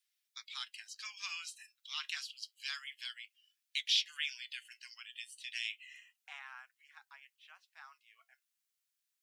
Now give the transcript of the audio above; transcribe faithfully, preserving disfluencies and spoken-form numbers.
a podcast co-host, and the podcast was very, very extremely different than what it is today. And we ha- I had just found you, and